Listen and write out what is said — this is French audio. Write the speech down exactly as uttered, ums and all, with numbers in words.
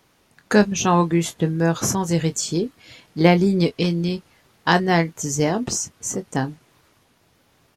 Comme Jean-Auguste meurt sans héritier, la ligne aînée Anhalt-Zerbst s'éteint.